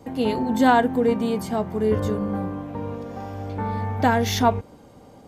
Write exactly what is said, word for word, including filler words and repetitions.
কে উজাড় করে দিয়েছে অপরের জন্য। তার সব